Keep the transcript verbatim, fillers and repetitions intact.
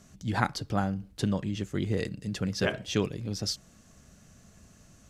you had to plan to not use your free hit in, in twenty-seven, yeah. surely. Because that's